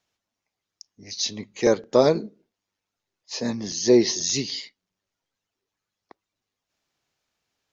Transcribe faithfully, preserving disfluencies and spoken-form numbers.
Yettnekkar ṭṭal tanezzayt zik.